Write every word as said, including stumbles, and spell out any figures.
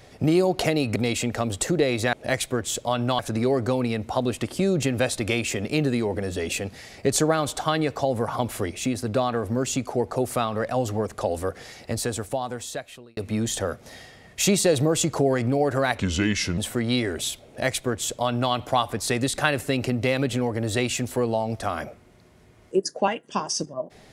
Neil Kenny Nation comes two days after experts on after the Oregonian published a huge investigation into the organization. It surrounds Tanya Culver Humphrey. She is the daughter of Mercy Corps co-founder Ellsworth Culver and says her father sexually abused her. She says Mercy Corps ignored her accusations for years. Experts on nonprofits say this kind of thing can damage an organization for a long time. It's quite possible